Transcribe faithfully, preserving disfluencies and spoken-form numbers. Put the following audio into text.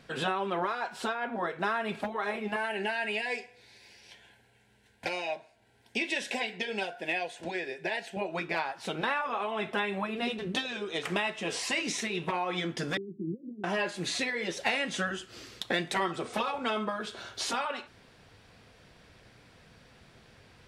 on the right side, we're at ninety-four, eighty-nine, and ninety-eight. Uh, you just can't do nothing else with it. That's what we got. So now the only thing we need to do is match a C C volume to this. I have some serious answers in terms of flow numbers, sonic